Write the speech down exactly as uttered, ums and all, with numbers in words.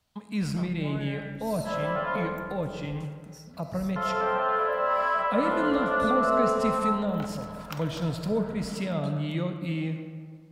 измерении очень и очень опрометчиво. А именно в плоскости финансов. Большинство христиан ее и